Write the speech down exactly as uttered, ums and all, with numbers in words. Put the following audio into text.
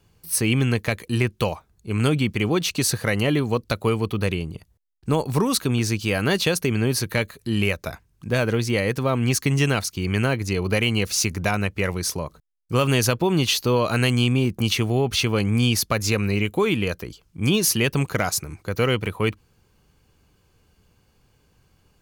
именно как лето, и многие переводчики сохраняли вот такое вот ударение. Но в русском языке она часто именуется как лето. Да, друзья, это вам не скандинавские имена, где ударение всегда на первый слог. Главное запомнить, что она не имеет ничего общего ни с подземной рекой Летой, ни с Летом Красным, которое приходит